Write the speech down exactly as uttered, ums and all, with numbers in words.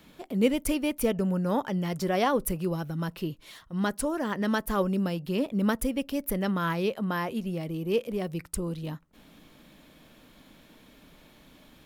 nĩ rĩteithĩtie andũ mũno na njĩra ya ũtegi wa thamaki. Matũũra na mataũni maingĩ nĩ mateithĩkĩte na maĩ ma iria rĩrĩ rĩa Victoria.